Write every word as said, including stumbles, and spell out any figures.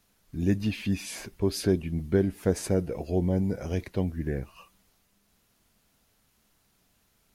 L'édifice possède une belle façade romane rectangulaire.